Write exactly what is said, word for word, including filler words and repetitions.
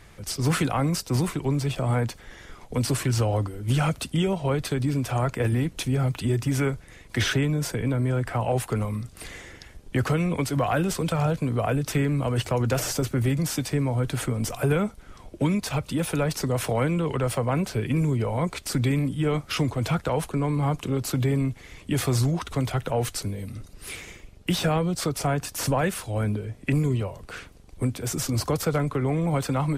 So viel Angst, so viel Unsicherheit und so viel Sorge. Wie habt ihr heute diesen Tag erlebt? Wie habt ihr diese Geschehnisse in Amerika aufgenommen? Wir können uns über alles unterhalten, über alle Themen, aber ich glaube, das ist das bewegendste Thema heute für uns alle. Und habt ihr vielleicht sogar Freunde oder Verwandte in New York, zu denen ihr schon Kontakt aufgenommen habt oder zu denen ihr versucht, Kontakt aufzunehmen? Ich habe zurzeit zwei Freunde in New York. Und es ist uns Gott sei Dank gelungen, heute Nachmittag